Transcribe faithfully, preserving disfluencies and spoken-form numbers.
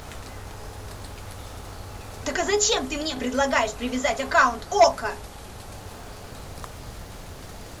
Так а зачем ты мне предлагаешь привязать аккаунт Ока?